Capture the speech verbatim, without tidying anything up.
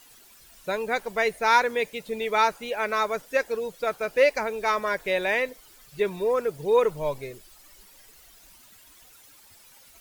संघक बैसार में किछु निवासी अनावश्यक रूपसँ ततेक हंगामा कयलनि जे मोन घोर भऽ गेल।